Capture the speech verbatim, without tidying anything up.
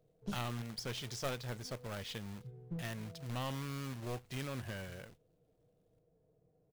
Um, so she decided to have this operation, and Mum walked in on her